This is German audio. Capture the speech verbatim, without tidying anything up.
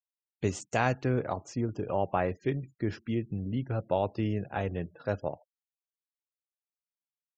Bis dato erzielte er bei fünf gespielten Ligapartien einen Treffer.